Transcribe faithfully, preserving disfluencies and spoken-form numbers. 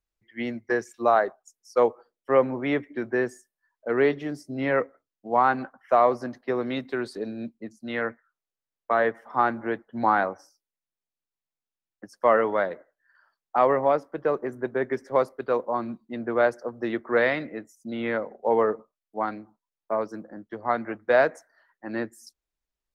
between these lights. So from Lviv to this regions near one thousand kilometers, and it's near five hundred miles. It's far away. Our hospital is the biggest hospital on in the west of the Ukraine. It's near over one thousand two hundred beds, and it's